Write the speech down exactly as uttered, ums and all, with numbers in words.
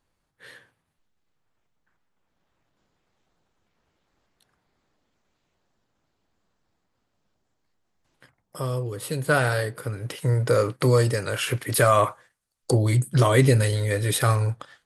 呃，我现在可能听的多一点的是比较古一老一点的音乐，就像